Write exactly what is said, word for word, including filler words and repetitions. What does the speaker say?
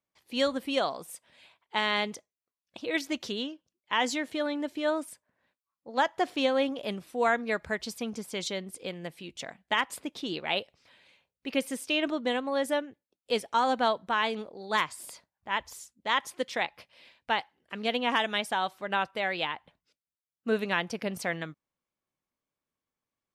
Feel the feels. And here's the key. As you're feeling the feels, let the feeling inform your purchasing decisions in the future. That's the key, right? Because sustainable minimalism is all about buying less. That's that's the trick. But I'm getting ahead of myself. We're not there yet. Moving on to concern number